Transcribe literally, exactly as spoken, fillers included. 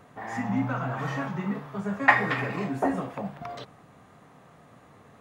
Sylvie part à la recherche des meilleures affaires pour le cadeau de ses enfants.